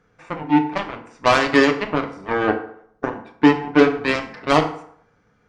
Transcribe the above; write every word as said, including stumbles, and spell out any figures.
die Tannenzweige immer so und binden den Kranz.